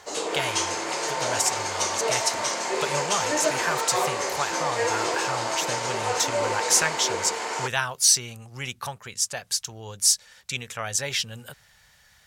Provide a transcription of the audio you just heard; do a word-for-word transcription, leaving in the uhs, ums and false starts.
gain that the rest of the world is getting. But you're right, they have to think quite hard about how much they're willing to relax sanctions without seeing really concrete steps towards denuclearization. And